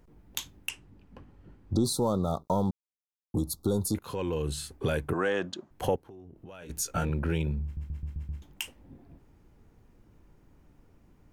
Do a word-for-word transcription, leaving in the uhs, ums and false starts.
This one na umbrella with plenty colors like red, purple, white, and green.